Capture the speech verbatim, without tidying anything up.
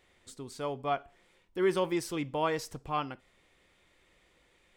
still sell, but there is obviously bias to partner.